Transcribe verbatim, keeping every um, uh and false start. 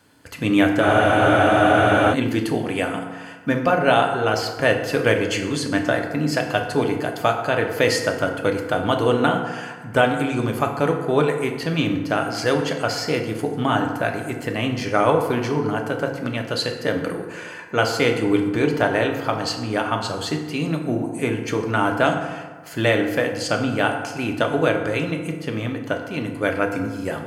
tminja il-Vitorja. Minn barra l-aspett reliġjuż meta l-Knisja Kattolika tfakkar il-festa tat-Twelid tal-Madonna, dan il-jum ifakkar ukoll it-tmiem ta' żewġ assedji fuq Malta li t-tnejn ġraw fil-ġurnata ta' tminja ta' Settembru. L-assedju l-kbir tal-elf ħamesmija ħamsa u sittin u l-ġurnata fl-elf tisamija tlieta u erbgħin it-tmiem tat-tieni Gwerra Dinjija.